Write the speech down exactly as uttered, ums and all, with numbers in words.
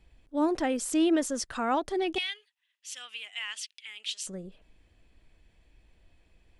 "Won't I see Missus Carleton again?" Sylvia asked anxiously.